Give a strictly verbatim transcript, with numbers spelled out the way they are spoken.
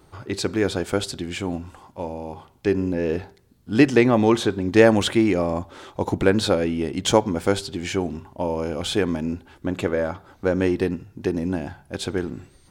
etablere sig i første division, og den øh, lidt længere målsætning, det er måske at, at kunne blande sig i, i toppen af første division, og, og se om man, man kan være, være med i den, den ende af, af tabellen.